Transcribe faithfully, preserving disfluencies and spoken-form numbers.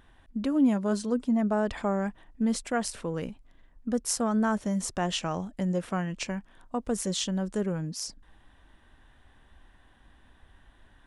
Dunya was looking about her mistrustfully, but saw nothing special in the furniture or position of the rooms.